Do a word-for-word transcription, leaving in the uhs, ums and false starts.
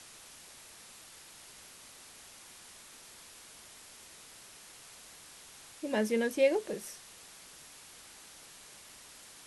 Y más si uno es ciego, pues